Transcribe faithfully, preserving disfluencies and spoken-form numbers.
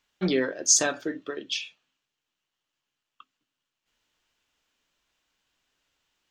year at Stamford Bridge.